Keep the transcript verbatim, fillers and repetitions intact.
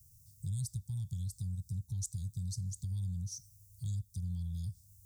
Ja näistä palapeleistä on yrittänyt koostaa itselleni semmoista valmennusajattelumallia,